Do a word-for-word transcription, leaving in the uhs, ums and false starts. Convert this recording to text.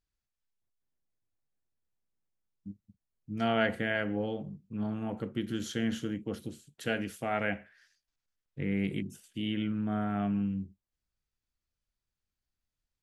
No, è che boh, non ho capito il senso di questo, f- cioè di fare eh, il film. ehm,